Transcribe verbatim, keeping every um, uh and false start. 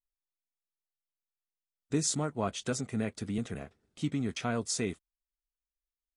This smartwatch doesn't connect to the internet, keeping your child safe.